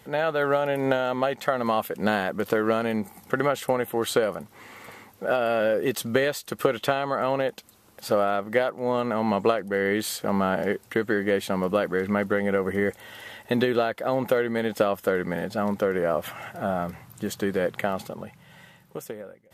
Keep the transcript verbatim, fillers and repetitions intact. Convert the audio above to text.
Now they're running, I uh, may turn them off at night, but they're running pretty much twenty-four seven. Uh, it's best to put a timer on it, so I've got one on my blackberries, on my drip irrigation on my blackberries. May bring it over here and do like on thirty minutes, off thirty minutes, on thirty off. Um, just do that constantly. We'll see how that goes.